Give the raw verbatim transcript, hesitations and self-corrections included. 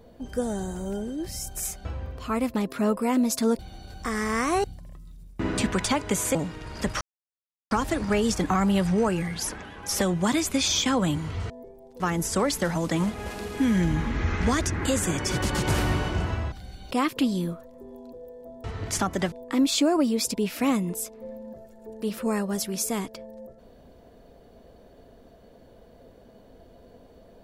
Ghosts? Part of my program is to look... I... To protect the city, the Prophet raised an army of warriors. So what is this showing? Divine source they're holding. Hmm, what is it? After you. It's not the div- I'm sure we used to be friends. Before I was reset.